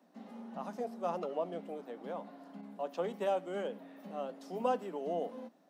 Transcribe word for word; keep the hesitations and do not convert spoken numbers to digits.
학생 수가 한 오만 명 정도 되고요. 어, 저희 대학을 어, 두 마디로